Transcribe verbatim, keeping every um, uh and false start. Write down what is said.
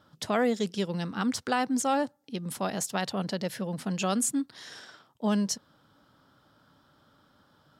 Tory-Regierung im Amt bleiben soll, eben vorerst weiter unter der Führung von Johnson. Und